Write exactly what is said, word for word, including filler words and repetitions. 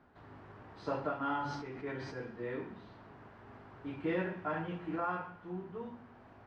Satanás, que quer ser Deus e quer aniquilar tudo